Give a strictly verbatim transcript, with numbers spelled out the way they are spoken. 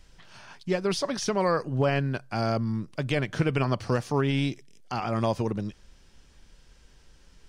Yeah, there's something similar when, um, again, it could have been on the periphery. I don't know if it would have been